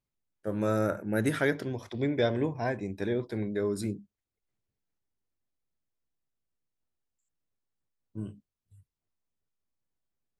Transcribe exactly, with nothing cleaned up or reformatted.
طب ما ما دي حاجات المخطوبين بيعملوها عادي، انت ليه قلت متجوزين؟ مم.